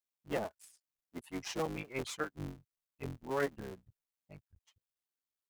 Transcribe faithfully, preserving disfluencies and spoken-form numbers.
Yes, if you show me a certain embroidered handkerchief.